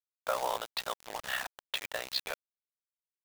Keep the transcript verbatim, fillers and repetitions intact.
Go on and tell me what happened two days ago.